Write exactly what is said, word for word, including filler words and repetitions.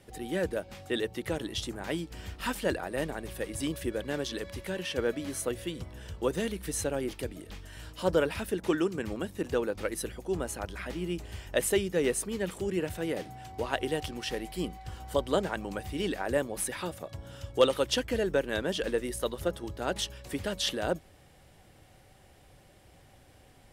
ريادة للابتكار الاجتماعي حفل الإعلان عن الفائزين في برنامج الابتكار الشبابي الصيفي، وذلك في السراي الكبير. حضر الحفل كل من ممثل دولة رئيس الحكومة سعد الحريري، السيدة ياسمين الخوري رفايال وعائلات المشاركين، فضلاً عن ممثلي الإعلام والصحافة. ولقد شكل البرنامج الذي استضافته تاتش في تاتش لاب